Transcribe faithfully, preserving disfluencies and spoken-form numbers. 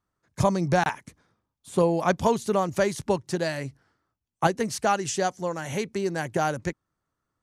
coming back. So I posted on Facebook today, I think Scottie Scheffler, and I hate being that guy to pick